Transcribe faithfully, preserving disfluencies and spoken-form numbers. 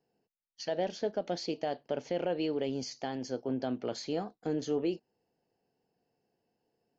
Saber-se capacitat per fer reviure instants de contemplació ens ubica